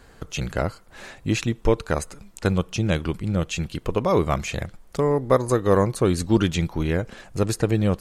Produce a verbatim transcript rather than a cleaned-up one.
odcinkach. Jeśli podcast, ten odcinek lub inne odcinki podobały Wam się, to bardzo gorąco i z góry dziękuję za wystawienie